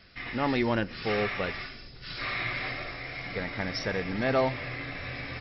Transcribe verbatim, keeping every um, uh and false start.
Normally you want it full, but I'm gonna kind of set it in the middle.